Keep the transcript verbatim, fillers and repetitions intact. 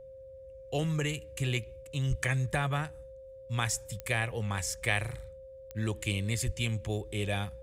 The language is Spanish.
hombre que le encantaba masticar o mascar lo que en ese tiempo era